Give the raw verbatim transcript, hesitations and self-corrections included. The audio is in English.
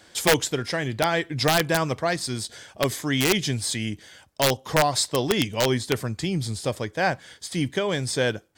It's folks that are trying to die, drive down the prices of free agency across the league, all these different teams and stuff like that. Steve Cohen said,